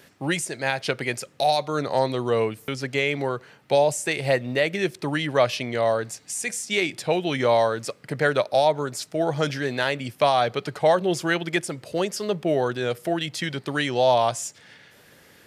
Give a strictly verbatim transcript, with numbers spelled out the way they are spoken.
recent matchup against Auburn on the road. It was a game where Ball State had negative three rushing yards, sixty-eight total yards compared to Auburn's four hundred ninety-five, but the Cardinals were able to get some points on the board in a forty-two to three loss.